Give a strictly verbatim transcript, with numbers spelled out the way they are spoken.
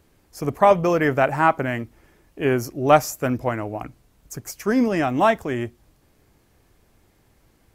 So the probability of that happening is less than zero point zero one. It's extremely unlikely,